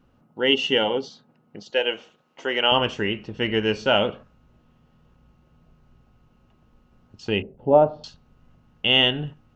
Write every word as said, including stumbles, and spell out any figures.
ratios instead of trigonometry to figure this out. Let's see, plus n